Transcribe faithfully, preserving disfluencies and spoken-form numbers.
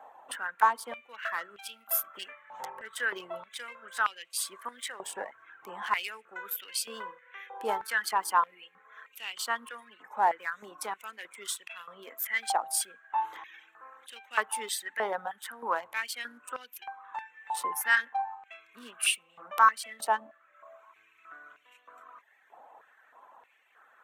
船八千过海路经此地，被这里云遮雾罩的奇峰秀水、林海幽谷所吸引，便降下祥云，在山中一块两米见方的巨石旁野餐小憩。这块巨石被人们称为八仙桌子，此山亦取名八仙山。